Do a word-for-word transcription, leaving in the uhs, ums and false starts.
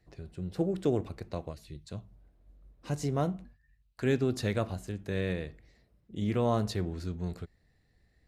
좀 소극적으로 바뀌었다고 할 수 있죠. 하지만 그래도 제가 봤을 때 이러한 제 모습은